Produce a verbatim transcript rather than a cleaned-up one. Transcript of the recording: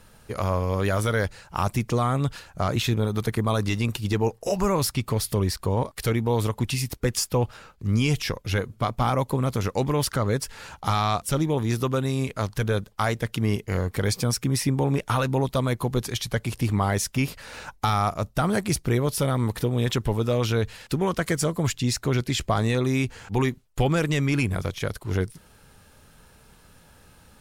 jazere Atitlán a išli sme do takej malej dedinky, kde bol obrovský kostolisko, ktorý bol z roku tisícpäťsto niečo, že pár rokov na to, že obrovská vec a celý bol vyzdobený teda aj takými kresťanskými symbolmi, ale bolo tam aj kopec ešte takých tých majských a tam nejaký sprievodca nám k tomu niečo povedal, že tu bolo také celkom štísko, že tí Španieli boli pomerne milí na začiatku, že